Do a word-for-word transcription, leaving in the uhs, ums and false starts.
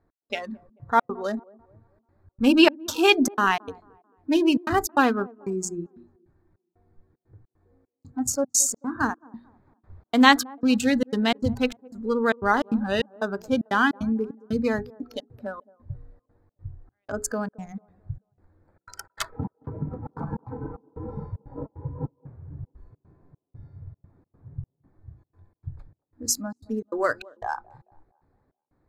Kid, probably. Maybe a kid died. Maybe that's why we're crazy. That's so sad. And that's why we drew the demented pictures of Little Red Riding Hood of a kid dying because maybe our kid got killed. Let's go in here. This must be the workshop.